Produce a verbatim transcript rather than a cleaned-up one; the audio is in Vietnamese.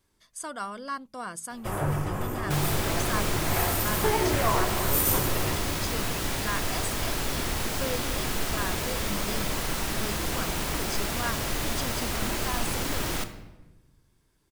sau đó lan tỏa sang nhóm cổ phiếu ngân hàng và bất động sản và hai chứng khoán thị trường là ét ét pê, vê en ích và vê en đê. Với kết quả buổi chiều qua, thị trường chứng khoán nước ta sẽ nổi